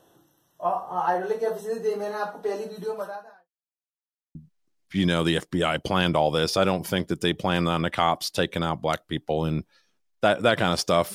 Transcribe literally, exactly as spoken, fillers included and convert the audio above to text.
Hydraulic efficiency मैंने आपको पहली वीडियो में बताया था. You know, the F B I planned all this. I don't think that they planned on the cops taking out black people and that that kind of stuff.